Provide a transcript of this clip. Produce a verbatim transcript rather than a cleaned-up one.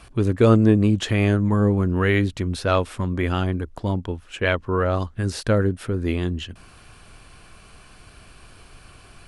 With a gun in each hand, Merwin raised himself from behind a clump of chaparral and started for the engine.